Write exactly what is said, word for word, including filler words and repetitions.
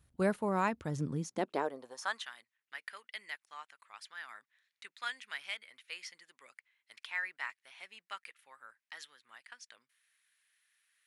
Wherefore I presently stepped out into the sunshine, my coat and neckcloth across my arm, to plunge my head and face into the brook and carry back the heavy bucket for her, as was my custom.